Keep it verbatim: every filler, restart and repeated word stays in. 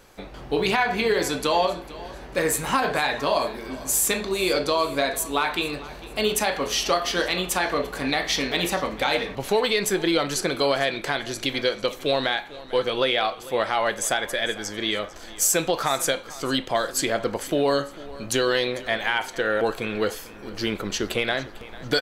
What we have here is a dog that is not a bad dog. It's simply a dog that's lacking any type of structure, any type of connection, any type of guidance. Before we get into the video, I'm just gonna go ahead and kind of just give you the, the format or the layout for how I decided to edit this video. Simple concept, three parts. So you have the before, during, and after working with Dream Come True Canine. The